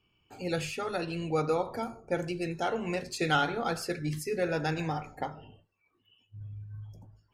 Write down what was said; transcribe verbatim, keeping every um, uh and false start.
E lasciò la Linguadoca per diventare un mercenario al servizio della Danimarca.